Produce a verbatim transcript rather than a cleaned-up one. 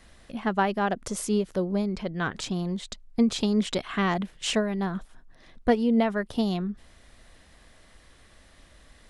Have I got up to see if the wind had not changed, and changed it had, sure enough, but you never came.